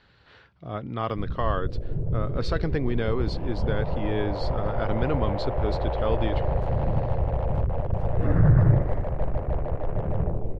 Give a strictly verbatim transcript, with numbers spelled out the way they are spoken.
uh, not on the cards. Uh, a second thing we know is, is that he is, uh, at a minimum, supposed to tell the attorney.